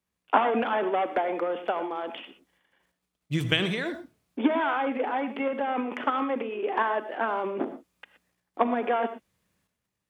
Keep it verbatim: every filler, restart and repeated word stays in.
Oh, no, I love Bangor so much. You've been here? Yeah, I, I did um, comedy at, um, oh my gosh,